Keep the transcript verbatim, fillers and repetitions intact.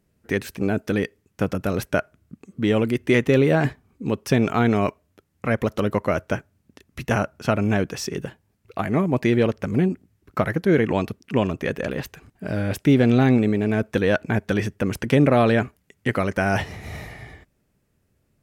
tietysti näytteli tota, tällaista biologitieteilijää, mutta sen ainoa replat oli koko ajan, että pitää saada näyte siitä. Ainoa motiivi oli tämmöinen karikatyyri luonnontieteilijästä. Stephen Lang-niminen näyttelijä näytteli sitten tämmöistä kenraalia, joka oli tämä